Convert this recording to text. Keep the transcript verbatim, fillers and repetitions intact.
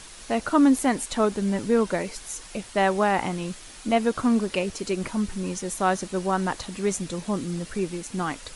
Their common sense told them that real ghosts, if there were any, never congregated in companies the size of the one that had risen to haunt them the previous night.